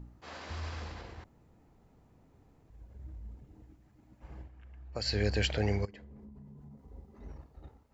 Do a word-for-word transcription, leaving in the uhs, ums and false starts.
Посоветуй что-нибудь.